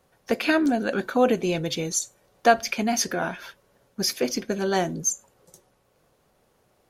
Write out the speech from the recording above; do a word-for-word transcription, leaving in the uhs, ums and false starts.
The camera that recorded the images, dubbed kinetograph, was fitted with a lens.